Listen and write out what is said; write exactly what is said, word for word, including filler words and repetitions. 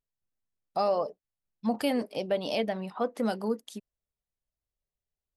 اه، ممكن بني ادم يحط مجهود